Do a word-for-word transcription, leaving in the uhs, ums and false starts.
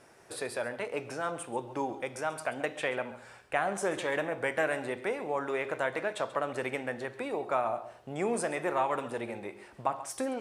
చేశారంటే ఎగ్జామ్స్ వద్దు, exams conduct చేయడం, క్యాన్సిల్ చేయడమే బెటర్ అని చెప్పి వాళ్ళు ఏకతాటిగా చెప్పడం జరిగిందని చెప్పి ఒక న్యూస్ అనేది రావడం జరిగింది. But still